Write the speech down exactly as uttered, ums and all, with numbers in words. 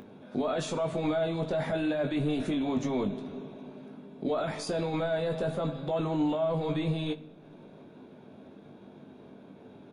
وأشرف ما يتحلى به في الوجود، وأحسن ما يتفضل الله به